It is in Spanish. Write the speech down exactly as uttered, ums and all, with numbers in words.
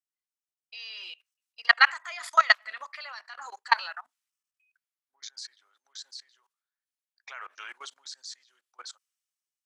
y, y la plata está allá afuera, tenemos que levantarnos a buscarla, ¿no? Muy sencillo, es muy sencillo. Claro, yo digo es muy sencillo y pues